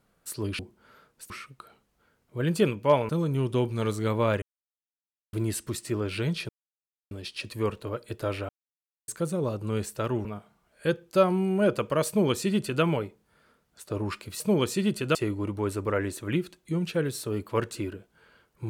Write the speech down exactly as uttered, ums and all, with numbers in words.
Слышу слушек. Валентина Павловна, стало неудобно разговаривать. Вниз спустилась женщина с четвертого этажа и сказала одной из старушек: «Это там, это, проснулась, идите домой». Старушки вснулась, идите домой. Всей гурьбой забрались в лифт и умчались в свои квартиры.